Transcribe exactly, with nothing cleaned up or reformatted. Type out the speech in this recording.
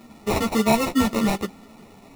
de sociedades matemáticas.